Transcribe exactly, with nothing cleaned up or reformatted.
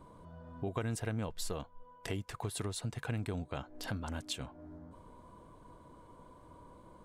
오가는 사람이 없어 데이트 코스로 선택하는 경우가 참 많았죠.